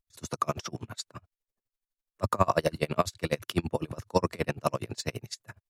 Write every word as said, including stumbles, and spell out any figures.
vahvistustakaan suunnastaan. Takaa-ajajien askeleet kimpoilivat korkeiden talojen seinistä.